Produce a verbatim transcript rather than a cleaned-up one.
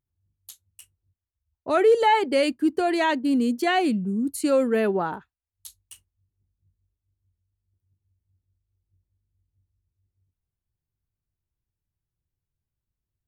Orílẹ̀-èdè Equatorial Guinea jẹ́ ìlú tí ó rẹwà.